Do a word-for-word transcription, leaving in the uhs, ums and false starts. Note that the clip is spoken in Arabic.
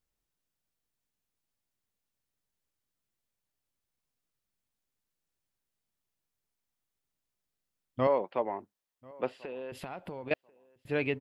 اه طبعا. بس آه، ساعات هو بيعمل كتيرة جدا.